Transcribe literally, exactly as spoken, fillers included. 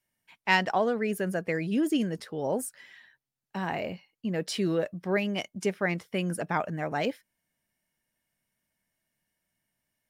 And all the reasons that they're using the tools, uh, you know, to bring different things about in their life